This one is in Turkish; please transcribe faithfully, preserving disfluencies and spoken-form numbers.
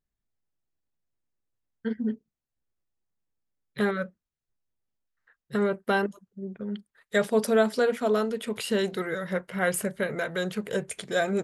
Hı hı. Evet. Evet, ben de duydum. Ya, fotoğrafları falan da çok şey duruyor hep her seferinde. Beni çok etkiliyor. Yani